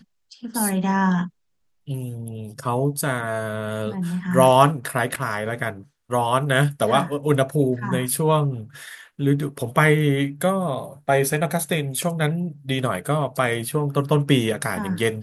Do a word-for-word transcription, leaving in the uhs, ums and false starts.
ที่ฟลอริดาอืมเขาจะเหมือนไหมคะร้อนคล้ายๆแล้วกันร้อนนะแต่ว่าค่ะอุณหภูมิในค่ะช่วงฤดูผมไปก็ไปเซนต์ออกัสตินช่วงนั้นดีหน่อยก็ไปช่วงต้นต้นปีอากาศยังเย็ค่ะน